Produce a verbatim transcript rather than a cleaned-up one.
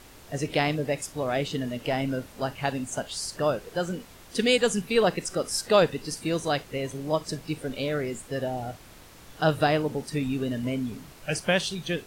as a game of exploration and a game of like having such scope. It doesn't, to me, it doesn't feel like it's got scope. It just feels like there's lots of different areas that are available to you in a menu. Especially just